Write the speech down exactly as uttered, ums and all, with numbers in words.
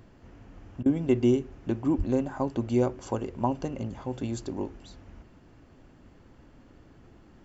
during the day the group learned how to gear up for the mountain and how to use the ropes